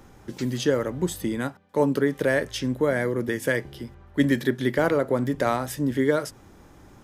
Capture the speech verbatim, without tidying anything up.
quindici euro a bustina contro i tre cinque euro dei secchi. Quindi triplicare la quantità significa